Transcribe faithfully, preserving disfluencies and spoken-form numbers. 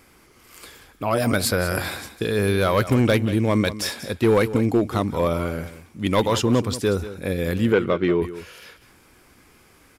Nå, jamen altså, der er jo ikke nogen, der ikke vil indrømme, at, at det var ikke nogen god kamp, og øh, vi nok også underpræsteret. Øh, alligevel var vi jo